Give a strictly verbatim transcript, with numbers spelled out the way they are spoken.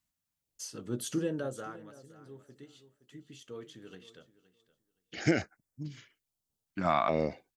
Was würdest du denn da sagen? Was sind denn so für dich typisch deutsche Gerichte? Ja, äh,